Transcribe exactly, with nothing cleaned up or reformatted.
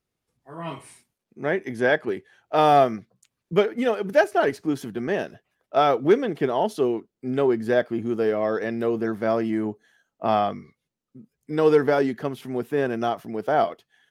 Harumph. Right, exactly. Um, but you know, but that's not exclusive to men. Uh, women can also know exactly who they are and know their value. Um, know their value comes from within and not from without.